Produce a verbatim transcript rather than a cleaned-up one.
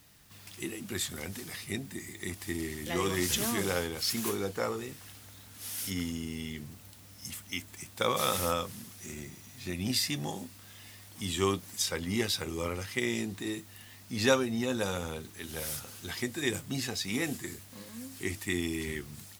Era impresionante la gente. Este, la yo de hecho fui a la de las cinco de la tarde y, y, y estaba eh, llenísimo y yo salía a saludar a la gente y ya venía la, la, la gente de las misas siguientes. Uh-huh. Este,